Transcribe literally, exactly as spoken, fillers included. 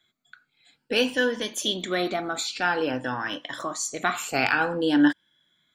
Beth oeddet ti'n dweud am Awstralia ddoe, achos efallai awn ni am ychydig.